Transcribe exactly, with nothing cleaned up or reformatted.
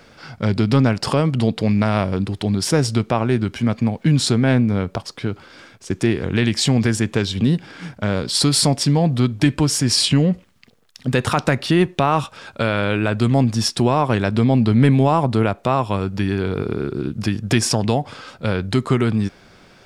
euh, de Donald Trump, dont on, a, dont on ne cesse de parler depuis maintenant une semaine, euh, parce que c'était l'élection des États-Unis, euh, ce sentiment de dépossession, d'être attaqué par euh, la demande d'histoire et la demande de mémoire de la part euh, des euh, des descendants euh, de colonisateurs.